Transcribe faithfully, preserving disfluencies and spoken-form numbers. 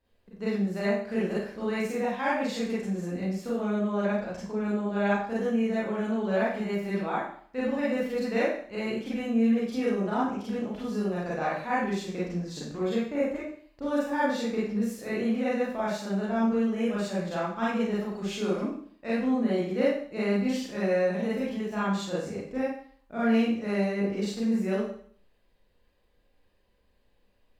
Hedefimize kırdık. Dolayısıyla her bir şirketimizin emisyon oranı olarak, atık oranı olarak, kadın lider oranı olarak hedefleri var. Ve bu hedefleri de e, iki bin yirmi iki yılından iki bin otuz yılına kadar her bir şirketimiz için projekte ettik. Dolayısıyla her bir şirketimiz e, ilgili hedef başlığında ben bu yıl neyi başaracağım, hangi hedefe koşuyorum, e, bununla ilgili e, bir e, hedefe kilitlenmiş vaziyette. Örneğin e, geçtiğimiz yıl